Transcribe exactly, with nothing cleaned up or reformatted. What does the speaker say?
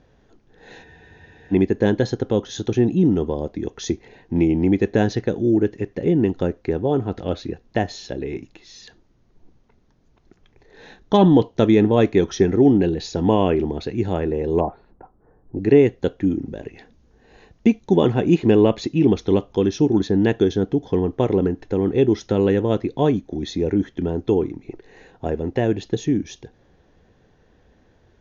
nimitetään tässä tapauksessa tosin innovaatioksi, niin nimitetään sekä uudet että ennen kaikkea vanhat asiat tässä leikissä. Kammottavien vaikeuksien runnellessa maailmaa se ihailee lasta, Greta Thunbergia. Pikkuvanha ihmelapsi ilmastolakko oli surullisen näköisenä Tukholman parlamenttitalon edustalla ja vaati aikuisia ryhtymään toimiin, aivan täydestä syystä.